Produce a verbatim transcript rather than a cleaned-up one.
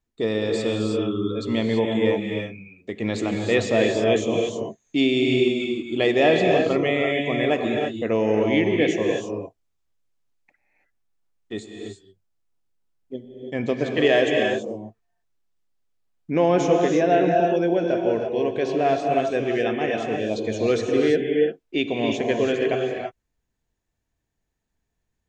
que es, el, es mi amigo quien, de quien es la empresa y todo eso. Y, y la idea es encontrarme con él allí, pero ir iré solo. Sí, sí, sí. Entonces quería eso. No, eso, quería dar un poco de vuelta por todo lo que es las zonas de Riviera Maya, sobre las que suelo escribir, y como sé que tú eres de Cataluña,